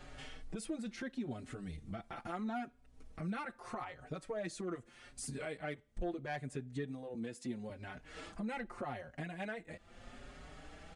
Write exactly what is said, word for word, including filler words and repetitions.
This one's a tricky one for me. I'm not I'm not a crier. That's why I sort of I, I pulled it back and said getting a little misty and whatnot. I'm not a crier, and and I